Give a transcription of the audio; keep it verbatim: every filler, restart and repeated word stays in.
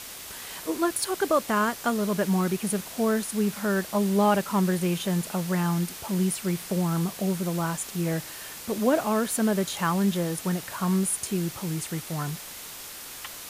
Let's talk about that a little bit more because, of course, we've heard a lot of conversations around police reform over the last year. But what are some of the challenges when it comes to police reform?